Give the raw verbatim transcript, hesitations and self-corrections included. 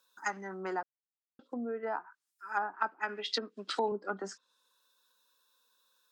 eine melancholische Komödie ab einem bestimmten Punkt und es